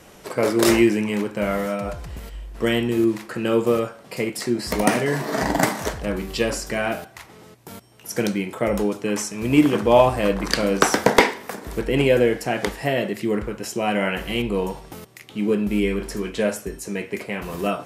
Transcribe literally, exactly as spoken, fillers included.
because we'll be using it with our uh, brand new Canova K two slider that we just got. It's going to be incredible with this. And we needed a ball head because with any other type of head, if you were to put the slider on an angle, you wouldn't be able to adjust it to make the camera low.